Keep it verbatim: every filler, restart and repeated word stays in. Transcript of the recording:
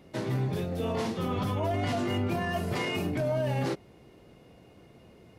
Don't know where to get me going.